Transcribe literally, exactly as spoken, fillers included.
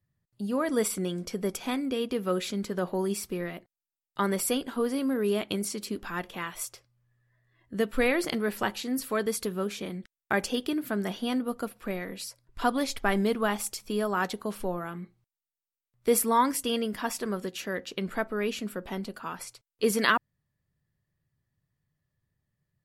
You're listening to the ten-day devotion to the Holy Spirit on the Saint Josemaria Institute podcast. The prayers and reflections for this devotion are taken from the Handbook of Prayers, published by Midwest Theological Forum. This long-standing custom of the Church in preparation for Pentecost is an opportunity